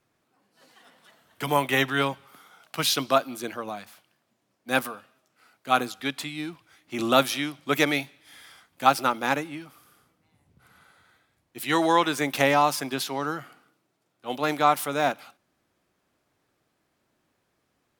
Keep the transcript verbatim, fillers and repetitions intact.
Come on, Gabriel, push some buttons in her life. Never. God is good to you. He loves you. Look at me. God's not mad at you. If your world is in chaos and disorder, don't blame God for that.